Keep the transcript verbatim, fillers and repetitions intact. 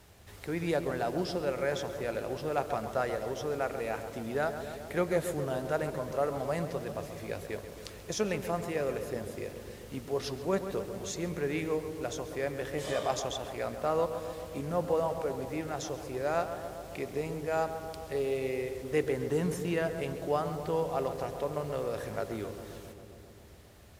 que hoy día con el abuso de las redes sociales, el abuso de las pantallas, el abuso de la reactividad, creo que es fundamental encontrar momentos de pacificación. Eso es la infancia y adolescencia. Y por supuesto, como siempre digo, la sociedad envejece a pasos agigantados y no podemos permitir una sociedad que tenga eh, dependencia en cuanto a los trastornos neurodegenerativos.